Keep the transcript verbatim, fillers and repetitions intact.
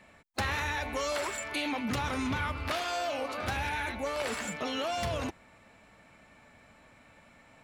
Bad road in my blood and my bones. Bad road alone.